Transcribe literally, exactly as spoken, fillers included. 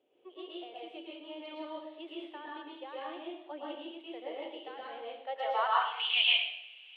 एक ऐसी फिल्म है जो इस किताब में क्या है और ये किस तरह की किताब है का जवाब देती है।